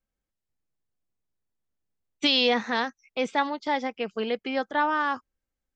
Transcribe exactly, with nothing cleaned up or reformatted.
Sí, ajá. Esta muchacha que fue y le pidió trabajo.